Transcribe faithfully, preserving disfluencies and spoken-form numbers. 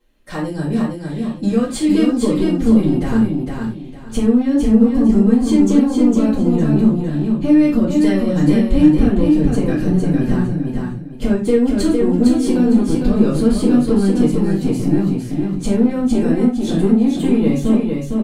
가능하면, 가능하면 이어 칠 개 국어도 부분입니다. 재훈련 등록금은 실제 현금과 동일하며 해외 거주자에 한해 페이팔로 결제가 가능합니다. 결제 후 첫 오 분 시간부터 여섯 시간 동안 재생할 수 있으며 재훈련 기간은 기존 일주일에서